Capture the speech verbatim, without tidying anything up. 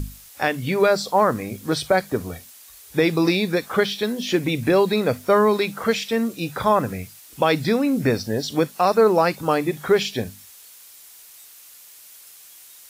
and U S Army, respectively. They believe that Christians should be building a thoroughly Christian economy by doing business with other like-minded Christians.